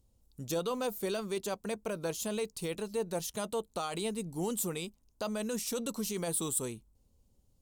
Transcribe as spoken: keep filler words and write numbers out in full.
ਜਦੋਂ ਮੈਂ ਫ਼ਿਲਮ ਵਿੱਚ ਆਪਣੇ ਪ੍ਰਦਰਸ਼ਨ ਲਈ ਥੀਏਟਰ ਦੇ ਦਰਸ਼ਕਾਂ ਤੋਂ ਤਾੜੀਆਂ ਦੀ ਗੂੰਜ ਸੁਣੀ ਤਾਂ ਮੈਨੂੰ ਸ਼ੁੱਧ ਖੁਸ਼ੀ ਮਹਿਸੂਸ ਹੋਈ।